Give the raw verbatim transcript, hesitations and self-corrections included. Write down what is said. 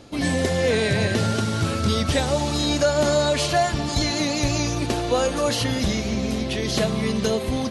你飘逸的身影宛若是一只祥云的蝴蝶。